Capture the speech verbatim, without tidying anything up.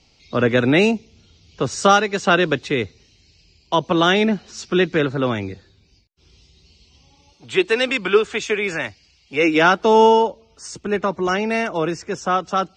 और अगर नहीं तो सारे के सारे बच्चे अपलाइन स्प्लिट टेल फेलो आएंगे। जितने भी ब्लू फिशरीज हैं ये या तो स्प्लिट अपलाइन है और इसके साथ साथ